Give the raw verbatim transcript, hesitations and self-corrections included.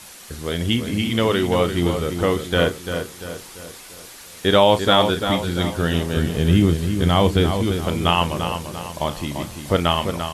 And he, he, you know what he was? He was a coach that it all sounded peaches and cream, and, and he was, and I would say he was phenomenal on T V, phenomenal.